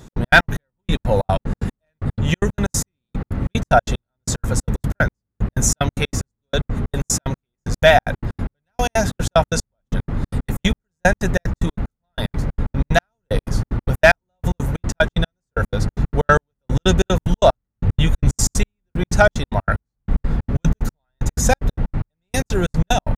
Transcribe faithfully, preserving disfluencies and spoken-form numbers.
I mean, I don't care who you pull out, and you're going to see retouching on the surface of those prints. In some cases good, in some cases bad. But now ask yourself this question. If you presented that to a client nowadays with that level of retouching on the surface, where with a little bit of look you can see the retouching mark, would the client accept it? And the answer is no.